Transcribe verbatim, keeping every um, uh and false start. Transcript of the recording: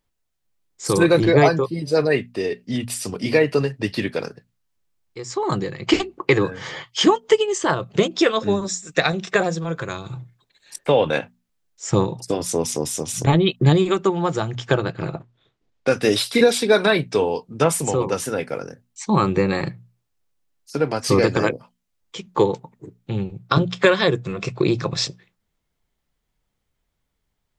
数そう、意学外と。暗記じゃないって言いつつも意外とね、できるからね。いや、そうなんだよね。結構、え、でも、うん。基本的にさ、勉強のうん。本質って暗記から始まるから、そうね。そそうそうそうそうう。そう。何、何事もまず暗記からだから。だって引き出しがないと出すもそう。の出せないからね。そうなんだよね。それはそう、だから、間違いないわ。結構、うん、暗記から入るっていうのは結構いいかもしれない。